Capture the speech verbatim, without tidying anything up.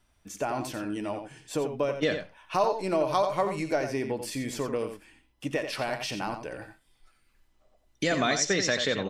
its downturn, you know. So, but yeah, how you know how how are you guys able to sort of get that traction out there? Yeah, MySpace actually had a